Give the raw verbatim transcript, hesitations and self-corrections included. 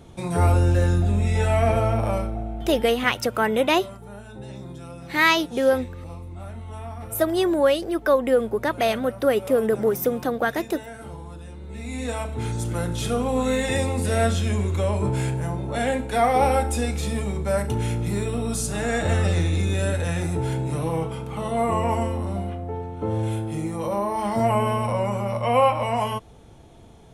Thể gây hại cho con nữa đấy. Hai. Đường. Giống như muối, nhu cầu đường của các bé một tuổi thường được bổ sung thông qua các thực